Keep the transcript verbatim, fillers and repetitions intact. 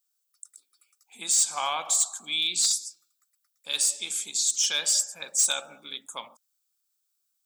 His heart squeezed as if his chest had suddenly compressed.